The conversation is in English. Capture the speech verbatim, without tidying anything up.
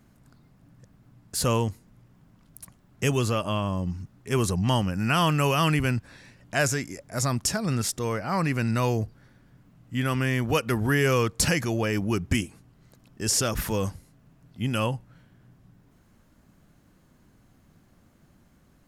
So it was a um it was a moment, and I don't know, I don't even as a as I'm telling the story, I don't even know, you know what I mean, what the real takeaway would be, except for, you know,